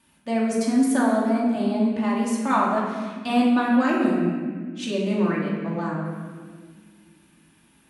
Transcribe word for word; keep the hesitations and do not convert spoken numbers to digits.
There was Tim Sullivan and Patty's father and Mike Whalen, she enumerated aloud.